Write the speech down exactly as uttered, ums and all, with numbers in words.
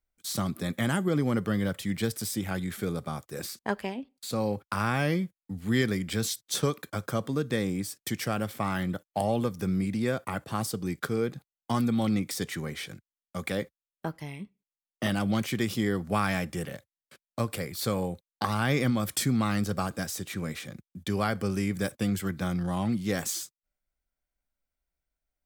something, and I really want to bring it up to you just to see how you feel about this. Okay. So I really just took a couple of days to try to find all of the media I possibly could on the Monique situation. Okay? Okay. And I want you to hear why I did it. Okay, so I am of two minds about that situation. Do I believe that things were done wrong? Yes.